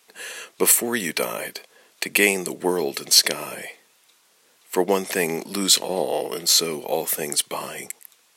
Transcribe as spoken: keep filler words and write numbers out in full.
before you died, to gain the world and sky. For one thing, lose all, and so all things buy.